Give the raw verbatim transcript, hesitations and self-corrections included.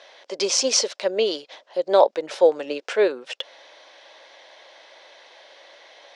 The decease of Camille had not been formally proved.